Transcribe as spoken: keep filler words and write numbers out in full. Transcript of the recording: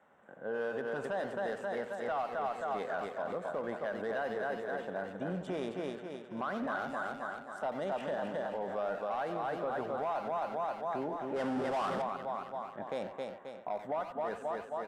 Uh, represent this if star is as follows. So we can rewrite the expression as dj minus summation over I equal to one to m one. Okay, of what? This